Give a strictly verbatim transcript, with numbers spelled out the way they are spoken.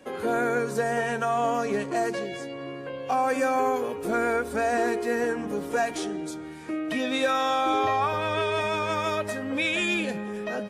Curves and all your edges, all your perfect imperfections. Give your all to me, I'll